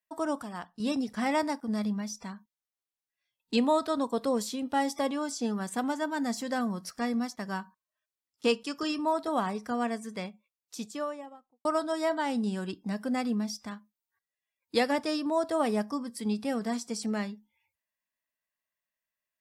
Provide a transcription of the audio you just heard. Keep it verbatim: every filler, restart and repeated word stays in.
頃から家に帰らなくなりました。妹のことを心配した両親は様々な手段を使いましたが、結局妹は相変わらずで、父親は心の病により亡くなりました。やがて妹は薬物に手を出してしまい、